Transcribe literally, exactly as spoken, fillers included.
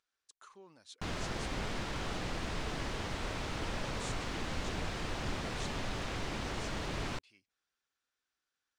coolness.